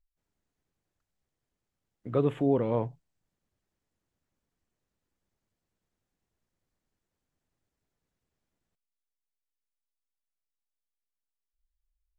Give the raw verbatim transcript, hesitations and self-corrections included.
جاد اوف وور، اه.